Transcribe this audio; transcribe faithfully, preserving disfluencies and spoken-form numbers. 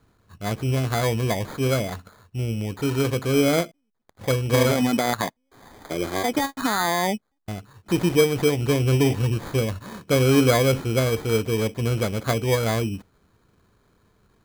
啊，今天还有我们老四位啊，木木、芝芝和德源，欢迎各位。朋友们，大家好。大家好。大家好。啊，这期节目其实我们终于录过一次了，但由于聊的实在是这个不能讲的太多，然后以